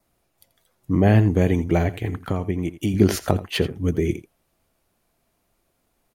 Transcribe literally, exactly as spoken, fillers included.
Man wearing black and carving a eagle sculpture with a